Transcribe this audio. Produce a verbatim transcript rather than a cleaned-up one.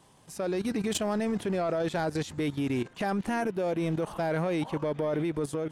سالگی دیگه شما نمیتونی آرایش ازش بگیری. کمتر داریم دخترهایی که با باربی بزرگ